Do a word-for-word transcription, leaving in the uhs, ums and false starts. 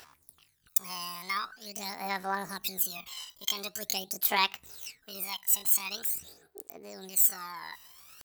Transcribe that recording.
And now you have a lot of options here. You can duplicate the track with the exact same settings on this uh,